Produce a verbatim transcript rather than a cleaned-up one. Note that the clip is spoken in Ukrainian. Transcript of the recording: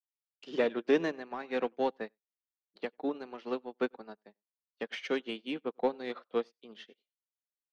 Для людини немає роботи, яку неможливо виконати, якщо її виконує хтось інший.